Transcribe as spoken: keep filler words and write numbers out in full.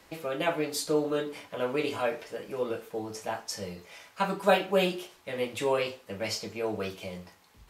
for another instalment, and I really hope that you'll look forward to that too. Have a great week and enjoy the rest of your weekend.